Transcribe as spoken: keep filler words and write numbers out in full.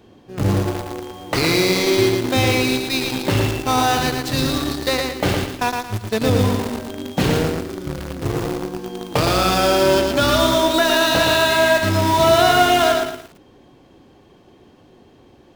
It may be on a Tuesday afternoon, but no matter what,